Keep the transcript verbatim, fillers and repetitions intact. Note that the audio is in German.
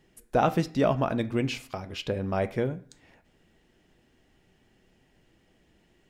Darf ich dir auch mal eine Grinch-Frage stellen, Maike?